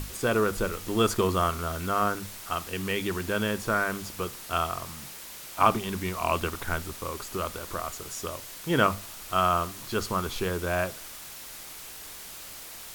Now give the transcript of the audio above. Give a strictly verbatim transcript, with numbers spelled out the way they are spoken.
et cetera, et cetera. The list goes on and on and on. Um, it may get redundant at times, but um, I'll be interviewing all different kinds of folks throughout that process. So, you know, um, just wanted to share that.